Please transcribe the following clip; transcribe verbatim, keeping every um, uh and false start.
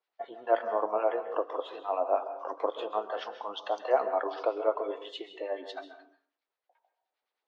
Indar normalaren proportzionala da, proportzionaltasun konstantea marruskadura koefizientea izanik.